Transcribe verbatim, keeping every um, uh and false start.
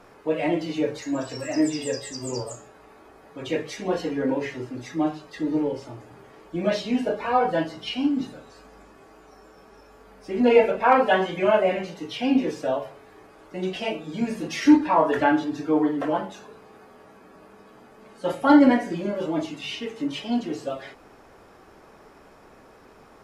what energies you have too much of, what energies you have too little of. What you have too much of your emotions and too much, too little of something. You must use the power of Dante to change those. So even though you have the power of the Dante, if you don't have the energy to change yourself, then you can't use the true power of the dungeon to go where you want to. So fundamentally, the universe wants you to shift and change yourself.